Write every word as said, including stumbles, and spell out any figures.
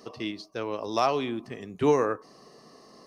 that will allow you to endure